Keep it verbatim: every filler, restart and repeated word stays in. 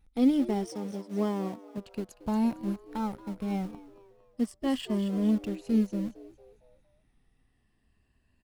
Any vessel does well which gets by it without a gale, especially in the winter season.